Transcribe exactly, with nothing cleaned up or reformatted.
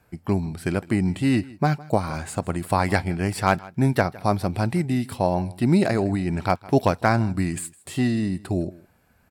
กลุ่มศิลปินที่มากกว่า Spotify อย่างเห็นได้ชัดเนื่องจากความสัมพันธ์ที่ดีของจิมมี่ ไอ โอ วี นะครับผู้ก่อตั้ง Beats ที่ถูก